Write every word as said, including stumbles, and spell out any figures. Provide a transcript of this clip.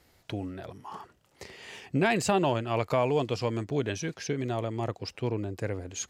tunnelmaa. Näin sanoin alkaa Luonto Suomen puiden syksy. Minä olen Markus Turunen. Tervehdys